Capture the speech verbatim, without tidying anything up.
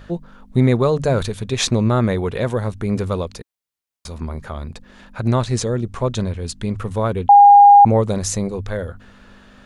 We may well doubt if additional mammae would ever have been developed of mankind, had not his early progenitors been provided more than a single pair.